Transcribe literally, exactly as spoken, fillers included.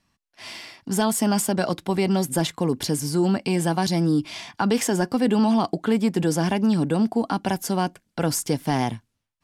Vzal si na sebe odpovědnost za školu přes Zoom i za vaření, abych se za covidu mohla uklidit do zahradního domku a pracovat prostě fér.